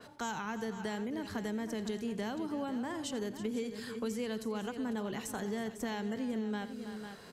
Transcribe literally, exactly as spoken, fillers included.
عدد من الخدمات الجديدة، وهو ما أشادت به وزيرة الرقمنة والإحصائيات مريم